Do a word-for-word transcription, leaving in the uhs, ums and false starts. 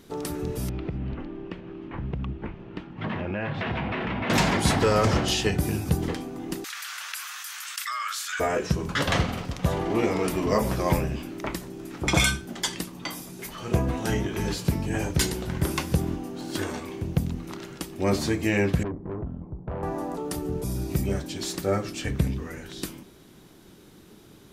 And that's stuffed chicken. Alright, for what I'm gonna do, I'm gonna put a plate of this together. So, once again, people, you got your stuffed chicken breast.